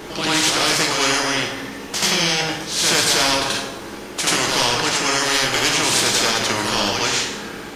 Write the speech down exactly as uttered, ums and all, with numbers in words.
At least I think whatever we team sets out to accomplish, whatever the individual sets out to accomplish,